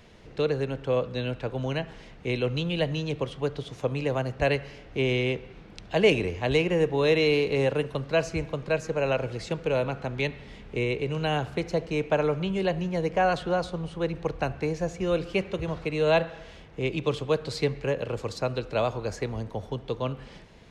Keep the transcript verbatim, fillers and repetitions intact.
sectores de, nuestro, de nuestra comuna, eh, los niños y las niñas y por supuesto sus familias van a estar eh, alegres, alegres de poder eh, reencontrarse y encontrarse para la reflexión, pero además también eh, en una fecha que para los niños y las niñas de cada ciudad son súper importantes. Ese ha sido el gesto que hemos querido dar eh, y por supuesto siempre reforzando el trabajo que hacemos en conjunto con